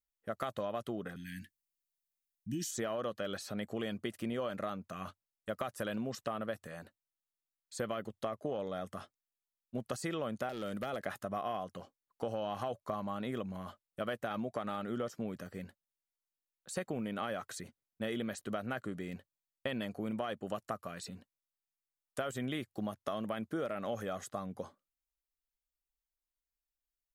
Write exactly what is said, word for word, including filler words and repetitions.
ja katoavat uudelleen. Bussia odotellessani kuljen pitkin joen rantaa ja katselen mustaan veteen. Se vaikuttaa kuolleelta, mutta silloin tällöin välkähtävä aalto kohoaa haukkaamaan ilmaa ja vetää mukanaan ylös muitakin. Sekunnin ajaksi ne ilmestyvät näkyviin, ennen kuin vaipuvat takaisin. Täysin liikkumatta on vain pyörän ohjaustanko.